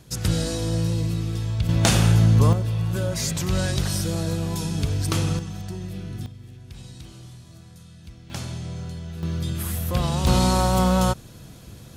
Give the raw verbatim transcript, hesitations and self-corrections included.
But the strength I always loved in far